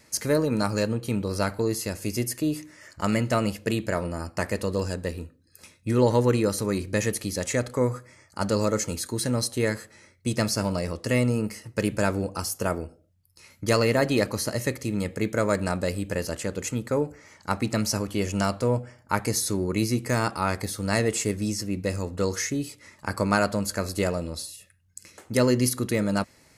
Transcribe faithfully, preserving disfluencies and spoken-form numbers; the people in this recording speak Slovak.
skvelým nahliadnutím do zákulisia fyzických a mentálnych príprav na takéto dlhé behy. Julo hovorí o svojich bežeckých začiatkoch a dlhoročných skúsenostiach, pýtam sa ho na jeho tréning, prípravu a stravu. Ďalej radí, ako sa efektívne pripravovať na behy pre začiatočníkov a pýtam sa ho tiež na to, aké sú riziká a aké sú najväčšie výzvy behov dlhších ako maratónska vzdialenosť. Ďalej diskutujeme na